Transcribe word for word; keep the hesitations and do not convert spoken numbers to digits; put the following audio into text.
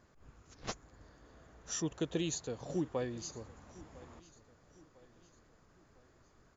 шутка триста хуй повисла